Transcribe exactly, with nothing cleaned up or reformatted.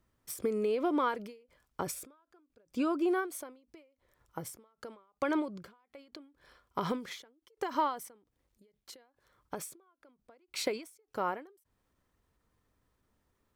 अस्मिन्नेव मार्गे अस्माकं प्रतियोगिनां समीपे अस्माकम् आपणम् उद्घाटयितुम् अहं शङ्कितः आसम्, यच्च अस्माकं परिक्षयस्य कारणं स्यात्।